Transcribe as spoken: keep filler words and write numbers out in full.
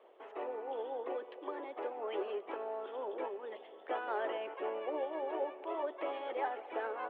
Scot-mă-ne toitorul care cu puterea sa